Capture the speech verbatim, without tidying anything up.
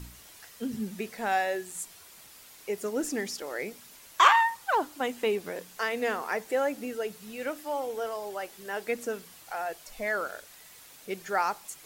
because it's a listener story. Ah, my favorite. I know. I feel like these like beautiful little like nuggets of uh, terror get dropped